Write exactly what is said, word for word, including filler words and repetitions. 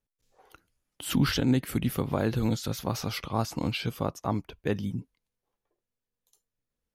Zuständig für die Verwaltung ist das Wasserstraßen- und Schifffahrtsamt Berlin.